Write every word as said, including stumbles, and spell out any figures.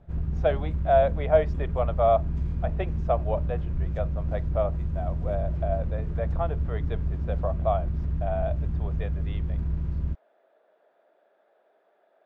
So we uh, we hosted one of our, I think, somewhat legendary Guns on Pegs parties now, where uh, they're, they're kind of for exhibitors, they're for our clients uh, towards the end of the evening.